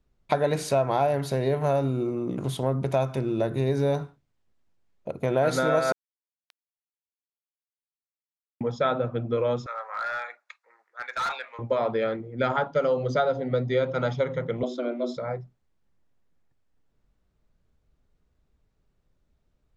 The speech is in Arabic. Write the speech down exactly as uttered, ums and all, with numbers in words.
حاجة لسه معايا مسيبها، الرسومات بتاعة الأجهزة. كان ناقص لي بس. انا مساعدة في الدراسة انا معاك، هنتعلم من بعض يعني، لا حتى لو مساعدة في الماديات انا اشاركك النص بالنص عادي.